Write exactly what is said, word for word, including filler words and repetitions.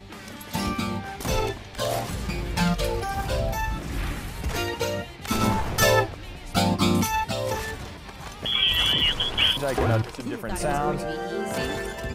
I can have some different sounds.